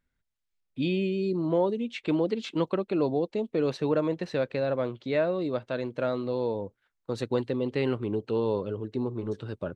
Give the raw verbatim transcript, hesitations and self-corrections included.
Y Modric, que Modric no creo que lo voten, pero seguramente se va a quedar banqueado y va a estar entrando consecuentemente en los minutos, en los últimos minutos de partido.